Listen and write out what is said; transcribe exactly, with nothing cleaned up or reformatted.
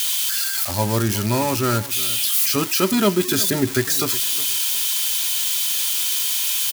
a hovorí, že no, že čo, čo vy robíte s tými textov?